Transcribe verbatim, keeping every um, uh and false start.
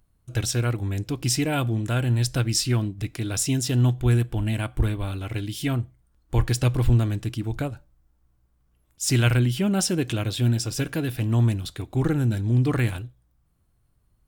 Tercer argumento, quisiera abundar en esta visión de que la ciencia no puede poner a prueba a la religión, porque está profundamente equivocada. Si la religión hace declaraciones acerca de fenómenos que ocurren en el mundo real,